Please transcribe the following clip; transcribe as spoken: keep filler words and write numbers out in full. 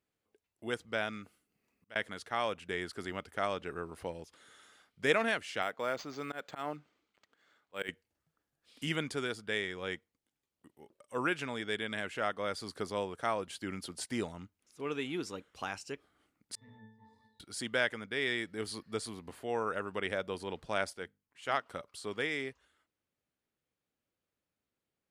with Ben back in his college days, because he went to college at River Falls. They don't have shot glasses in that town. Like, even to this day, like, originally they didn't have shot glasses because all the college students would steal them. So what do they use, like plastic? See, back in the day, this was, this was before everybody had those little plastic shot cups. So they